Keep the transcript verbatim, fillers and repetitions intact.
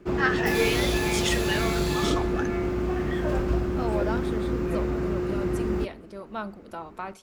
大海其实没有那么好玩。呃，我当时是走的那种比较经典的，就曼谷到芭提